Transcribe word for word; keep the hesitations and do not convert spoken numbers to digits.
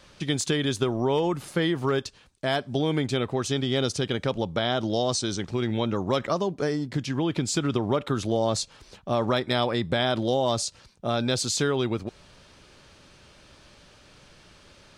Michigan State is the road favorite at Bloomington. Of course, Indiana's taken a couple of bad losses, including one to Rutgers. Although, uh, could you really consider the Rutgers loss uh, right now a bad loss uh, necessarily with